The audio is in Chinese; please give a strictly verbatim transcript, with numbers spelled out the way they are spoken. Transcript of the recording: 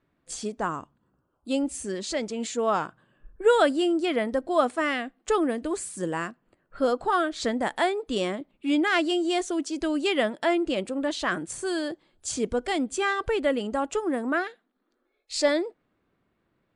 祈祷。因此圣经说，若因一人的过犯众人都死了，何况神的恩典与那因耶稣基督一人恩典中的赏赐，岂不更加倍地临到众人吗？神